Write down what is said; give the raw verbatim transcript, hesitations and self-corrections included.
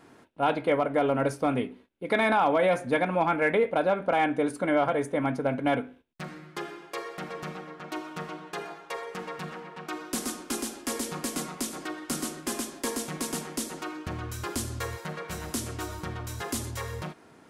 రాజకీయ వర్గాల్లో నడుస్తోంది. ఇకనైనా వైఎస్ జగన్మోహన్ రెడ్డి ప్రజాభిప్రాయాన్ని తెలుసుకుని వ్యవహరిస్తే మంచిదంటున్నారు.